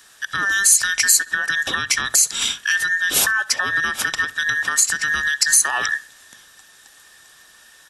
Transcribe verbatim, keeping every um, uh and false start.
Early stages of building projects, even before time and effort have been invested in any design.